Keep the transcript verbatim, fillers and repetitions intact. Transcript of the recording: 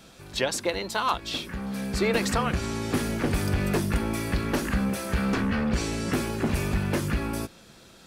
just get in touch. See you next time.